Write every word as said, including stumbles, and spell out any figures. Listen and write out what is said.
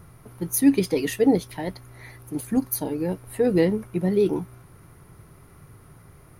Bezüglich der Geschwindigkeit sind Flugzeuge Vögeln überlegen.